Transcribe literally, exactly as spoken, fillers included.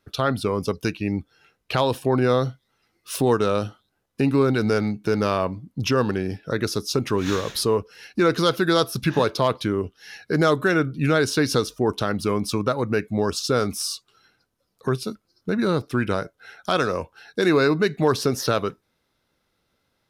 time zones. I'm thinking California, Florida, England, and then then um, Germany. I guess that's Central Europe. So, you know, because I figure that's the people I talk to. And now, granted, United States has four time zones, so that would make more sense. Or is it maybe I have three time? I don't know. Anyway, it would make more sense to have it